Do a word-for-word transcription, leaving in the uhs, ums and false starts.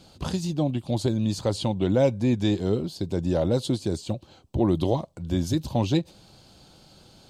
président du conseil d'administration de l'A D D E, c'est-à-dire l'Association pour le droit des étrangers